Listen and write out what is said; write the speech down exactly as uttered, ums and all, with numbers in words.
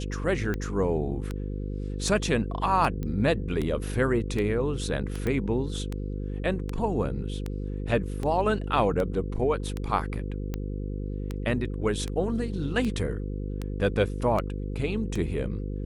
treasure trove, such an odd medley of fairy tales and fables and poems had fallen out of the poet's pocket, and it was only later that the thought came to him